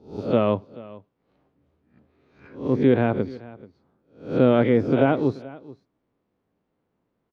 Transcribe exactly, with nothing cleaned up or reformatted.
So, we'll see what happens. So, okay, so that was